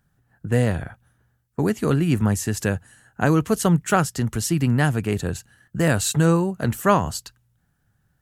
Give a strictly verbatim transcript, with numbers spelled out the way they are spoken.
There, for with your leave, my sister, I will put some trust in preceding navigators, there snow and frost.